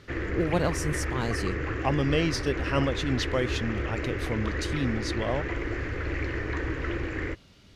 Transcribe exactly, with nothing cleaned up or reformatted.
Or what else inspires you? I'm amazed at how much inspiration I get from the team as well.